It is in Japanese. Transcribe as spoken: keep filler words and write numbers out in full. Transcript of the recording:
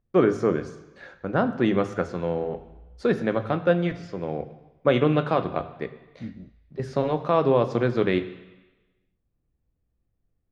そうですそうです。まあ、なんと言いますか、その、そうですね、まあ、簡単に言うと、その、まあ、いろんなカードがあって、うんで、そのカードはそれぞれ